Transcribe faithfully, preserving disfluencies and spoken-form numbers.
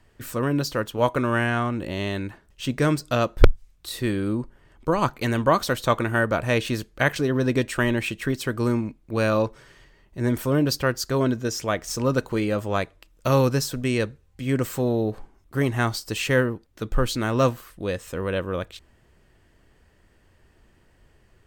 Florinda starts walking around, and she comes up to Brock, and then Brock starts talking to her about, hey, she's actually a really good trainer. She treats her Gloom well. And then Florinda starts going to this, like, soliloquy of, like, oh, this would be a beautiful greenhouse to share the person I love with, or whatever. Like,